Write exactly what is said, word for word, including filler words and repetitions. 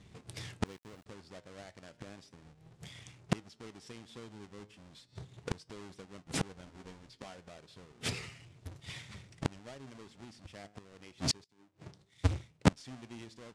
where they fought in places like Iraq and Afghanistan. They displayed the same soldierly virtues as those that went before them, who they were inspired by to serve. And in writing the most recent chapter of our nation's history, and soon to be historical